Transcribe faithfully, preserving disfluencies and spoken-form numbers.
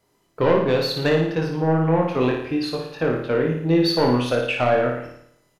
Gorges named his more northerly piece of territory New Somersetshire.